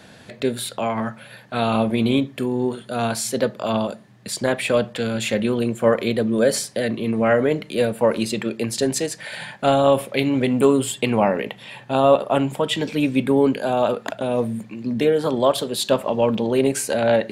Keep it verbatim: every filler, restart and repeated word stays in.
Objectives are uh, we need to uh, set up a snapshot uh, scheduling for A W S and environment uh, for E C two instances uh, in Windows environment. Uh, unfortunately, we don't uh, uh, there is a lots of stuff about the Linux uh,